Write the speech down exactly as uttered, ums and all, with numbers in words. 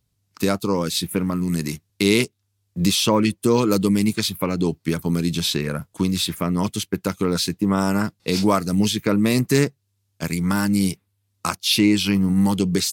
teatro si ferma il lunedì e di solito la domenica si fa la doppia, pomeriggio e sera, quindi si fanno otto spettacoli alla settimana e guarda, musicalmente rimani acceso in un modo bestiale.